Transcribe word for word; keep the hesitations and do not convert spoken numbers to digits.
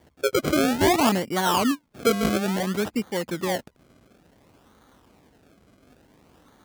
Hold on it, Jan, said one of the men just before cadet.